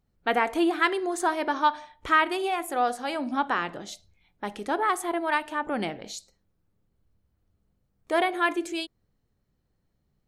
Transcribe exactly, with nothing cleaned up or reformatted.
و در طی همین مصاحبه ها پرده ای از رازهای اونها برداشت و کتاب اثر مرکب رو نوشت. دارن هاردی توی